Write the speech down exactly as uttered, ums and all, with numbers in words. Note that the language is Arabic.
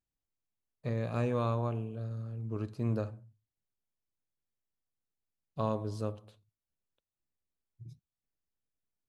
آه ايوه، هو ال- البروتين ده. اه بالظبط.